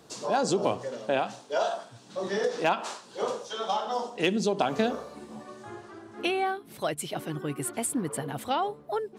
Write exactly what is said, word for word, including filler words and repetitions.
Ja, super. Ja. Ja, okay. Ja. Jo, schönen Tag noch. Ebenso, danke. Er freut sich auf ein ruhiges Essen mit seiner Frau und